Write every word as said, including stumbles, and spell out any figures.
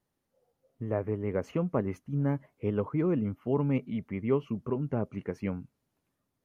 La delegación palestina elogió el informe y pidió su pronta aplicación.